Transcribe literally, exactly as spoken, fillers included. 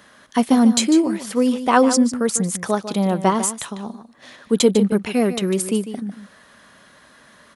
I found two or three thousand persons collected in a vast hall, which had been prepared to receive them.